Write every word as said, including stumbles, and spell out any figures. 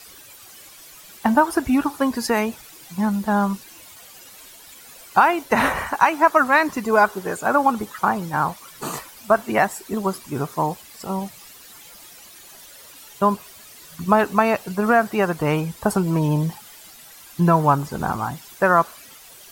And that was a beautiful thing to say. And um, I, I have a rant to do after this. I don't want to be crying now. But yes, it was beautiful. So don't my my the rant the other day doesn't mean no one's an ally. There are